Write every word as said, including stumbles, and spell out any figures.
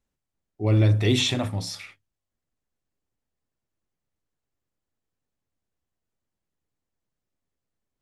ولا تعيش هنا في مصر؟